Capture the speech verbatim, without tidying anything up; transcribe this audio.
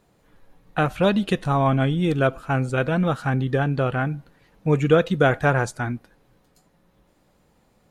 افرادی که توانایی لبخند زدن و خندیدن دارند، موجوداتی برتر هستند.